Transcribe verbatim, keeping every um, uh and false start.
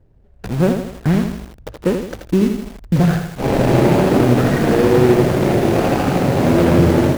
V A T I D A